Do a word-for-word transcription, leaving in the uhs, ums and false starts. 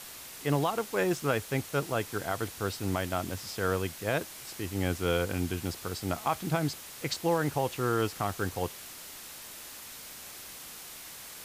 in a lot of ways that I think that like your average person might not necessarily get, speaking as a, an indigenous person, oftentimes exploring culture is conquering culture.